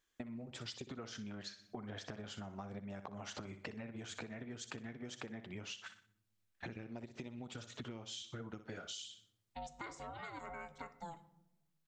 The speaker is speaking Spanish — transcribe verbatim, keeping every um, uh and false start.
En muchos títulos univers universitarios, no, madre mía, cómo estoy. Qué nervios, qué nervios, qué nervios, qué nervios. El Real Madrid tiene muchos títulos europeos. ¿Estás seguro de ganar el tractor?